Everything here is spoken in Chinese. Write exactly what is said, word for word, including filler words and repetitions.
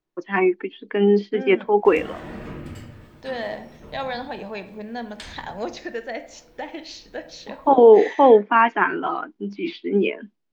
我参与，就是跟世界脱轨了。对，要不然的话以后也不会那么惨。我觉得在近代史的时候。后后发展了几十年。